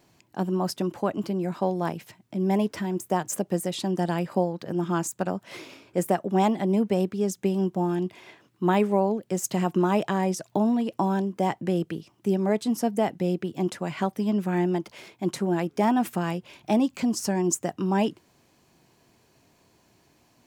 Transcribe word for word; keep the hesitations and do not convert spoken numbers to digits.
are the most important in your whole life. And many times that's the position that I hold in the hospital, is that when a new baby is being born, my role is to have my eyes only on that baby, the emergence of that baby into a healthy environment, and to identify any concerns that might